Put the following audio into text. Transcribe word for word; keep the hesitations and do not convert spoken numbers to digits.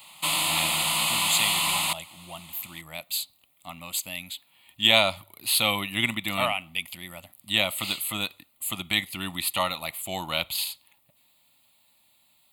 Would you say you're doing like one to three reps on most things? Yeah, so you're gonna be doing or on big three rather. Yeah, for the for the for the big three, we start at like four reps.